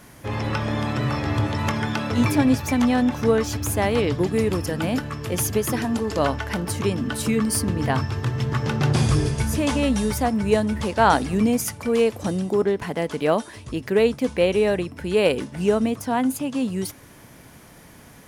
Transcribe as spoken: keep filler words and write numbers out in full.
이천이십삼 년 구월 십사일 목요일 오전에 에스비에스 한국어 간추린 주요 뉴스입니다. 세계유산위원회가 유네스코의 권고를 받아들여 이 그레이트 베리어 리프의 위험에 처한 세계유산